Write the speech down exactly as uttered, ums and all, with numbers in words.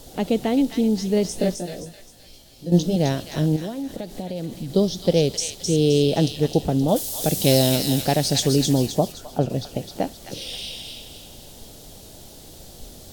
Aquest any quins drets tractareu? Doncs mira, enguany tractarem dos drets que ens preocupen molt perquè encara s'ha assolit molt poc al respecte.